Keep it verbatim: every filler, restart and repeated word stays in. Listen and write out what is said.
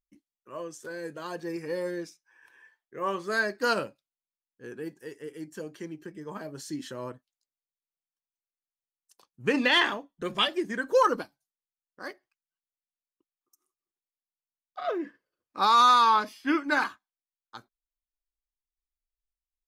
You know what I'm saying? Najee Harris. You know what I'm saying? Good. They, they, they, they tell Kenny Pickett go have a seat, Sean. Then now the Vikings need a quarterback, right? Ah, shoot now.